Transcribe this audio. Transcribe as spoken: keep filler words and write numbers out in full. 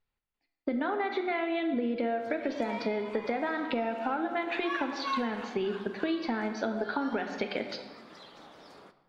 The nonagenarian leader represented the Davangere parliamentary constituency for three times on the Congress ticket.